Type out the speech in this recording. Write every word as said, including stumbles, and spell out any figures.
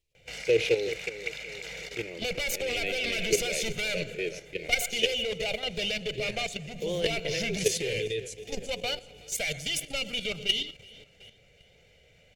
social, you know, parce qu'on l'appelle magistrat suprême, parce qu'il est le garant de l'indépendance du pouvoir judiciaire. Pourquoi pas? Ça existe dans plusieurs pays.